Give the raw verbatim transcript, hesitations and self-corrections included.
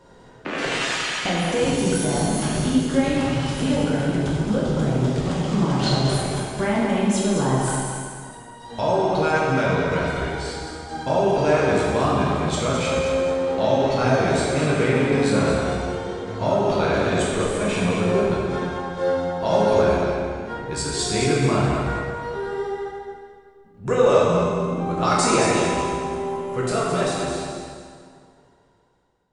As Daisy says, eat great, feel great, look great. Marshalls, brand names for less. All-Clad Metal Graphics. All-Clad is bonded construction. All-Clad is innovative design. All-Clad is professional development. All-Clad is a state of mind. Brillo with Oxy Action for tough messes.